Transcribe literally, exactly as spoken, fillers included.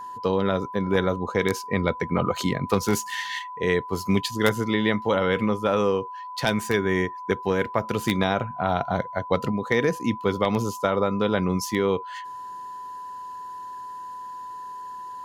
todo en las, en, de las mujeres en la tecnología. Entonces, eh, pues muchas gracias, Lilian, por habernos dado chance de, de poder patrocinar a, a, a cuatro mujeres, y pues vamos a estar dando el anuncio